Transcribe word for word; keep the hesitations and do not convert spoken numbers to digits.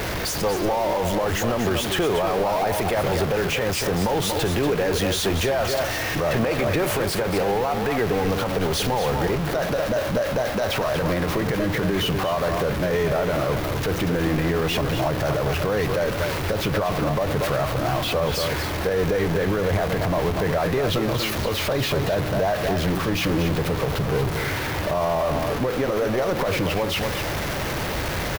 It's the law of large numbers, too. Uh, while I think Apple has a better chance than most to do it, as you suggest, right. to make a difference, it's got to be a lot bigger than when the company was smaller, agreed? That, that, that, that, that, that's right. I mean, if we can introduce a product that made, I don't know, fifty million dollars a year or something like that, that was great. That, that's a drop in the bucket for Apple now. So they, they, they really have to come up with big ideas. And let's, let's face it, that, that is increasingly difficult to do. Uh, but, you know, the other question is what's...